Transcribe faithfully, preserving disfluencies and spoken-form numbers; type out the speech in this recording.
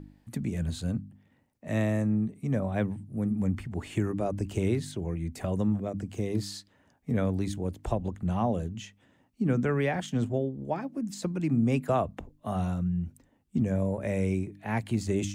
to be innocent. And, you know, I when when people hear about the case or you tell them about the case, you know, at least what's public knowledge, you know, their reaction is, well, why would somebody make up, um, you know, a accusation